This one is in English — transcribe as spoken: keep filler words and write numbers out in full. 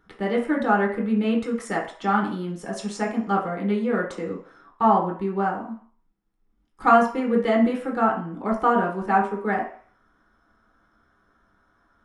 that if her daughter could be made to accept John Eames as her second lover in a year or two, all would be well. Crosbie would then be forgotten or thought of without regret.